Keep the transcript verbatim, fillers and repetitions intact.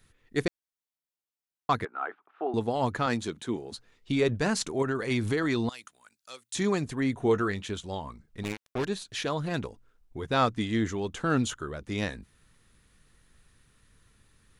If a pocket knife full of all kinds of tools, he had best order a very light one of two and three quarter inches long in a tortoise shell handle, without the usual turn screw at the end.